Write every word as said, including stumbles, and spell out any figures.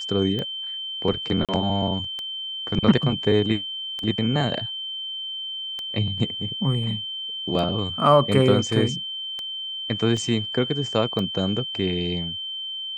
otro día porque no, pues no te conté li- li- nada. Uy. Wow. Ah, ok, ok. Entonces, entonces sí, creo que te estaba contando que,